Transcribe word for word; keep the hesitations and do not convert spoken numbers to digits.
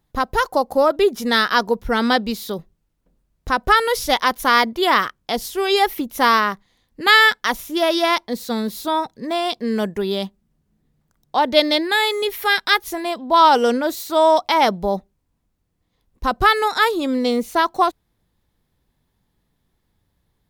Papa kɔkɔɔ bi gyina agoprama bi so. Papa no hyɛ atade a ɛsoro yɛ fitaa na aseɛ yɛ nsonson ne nnodoeɛ. Ɔde ne nan nifa atene bɔɔlo no so ɛrebɔ. Papa no ahim ne nsa kɔ